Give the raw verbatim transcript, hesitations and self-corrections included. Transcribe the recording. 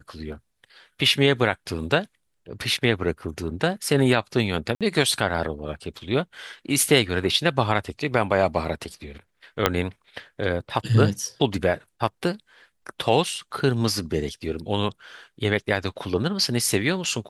bırakılıyor. Pişmeye bıraktığında pişmeye bırakıldığında senin yaptığın yöntemle göz kararı olarak yapılıyor. İsteğe göre de içine baharat ekliyor. Ben bayağı baharat ekliyorum. Örneğin e, tatlı Evet. pul biber, tatlı toz kırmızı biber ekliyorum. Onu yemeklerde kullanır mısın? Hiç seviyor musun?